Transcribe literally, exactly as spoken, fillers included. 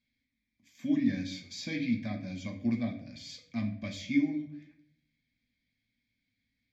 Fulles sagitades o cordades, amb pecíol